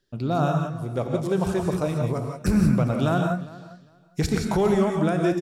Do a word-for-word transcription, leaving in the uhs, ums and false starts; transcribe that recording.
נדל"ן, ובהרבה דברים אחרים בחיים, אבל בנדל"ן, יש לי כל יום בליינד